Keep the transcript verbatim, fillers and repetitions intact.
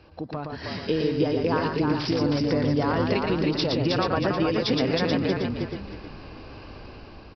e di attenzione per gli altri, quindi c'è di roba da dire, ce n'è veramente.